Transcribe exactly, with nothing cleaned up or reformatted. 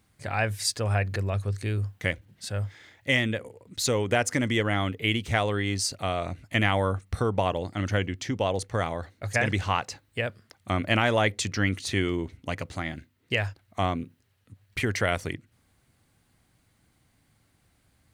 I've still had good luck with goo. Okay. So, and so that's going to be around eighty calories uh, an hour per bottle. I'm going to try to do two bottles per hour. Okay. It's going to be hot. Yep. Um, and I like to drink to like a plan. Yeah. Um, pure triathlete.